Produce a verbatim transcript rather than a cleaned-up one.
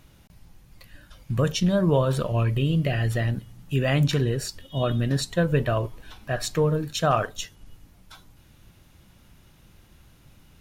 Buchner was ordained as an evangelist or minister without pastoral charge.